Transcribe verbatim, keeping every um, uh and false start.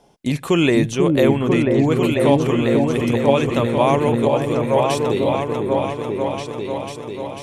Il collegio è uno dei due che coprono il Metropolitan Borough of Rochdale.